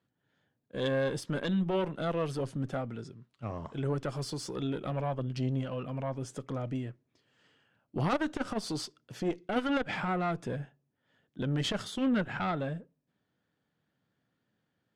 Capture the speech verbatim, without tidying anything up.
اسمه inborn errors of metabolism آه. اللي هو تخصص الأمراض الجينية أو الأمراض الاستقلابية. وهذا التخصص في أغلب حالاته لما يشخصون الحالة